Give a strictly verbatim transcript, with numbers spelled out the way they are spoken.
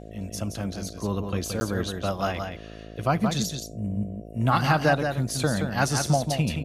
and sometimes it's cool to play servers, but like if I could just not have that concern as a small team,